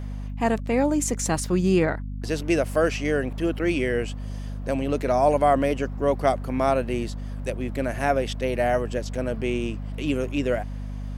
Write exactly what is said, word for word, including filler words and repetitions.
had a fairly successful year. This will be the first year in two or three years that when you look at all of our major row crop commodities that we're going to have a state average that's going to be either either